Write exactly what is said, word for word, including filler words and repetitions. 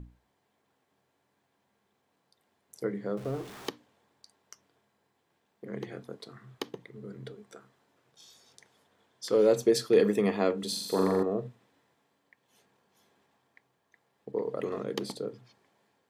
I already have that. I already have that done. I can go ahead and delete that. So that's basically everything I have just for normal. Whoa, I don't know what I just did.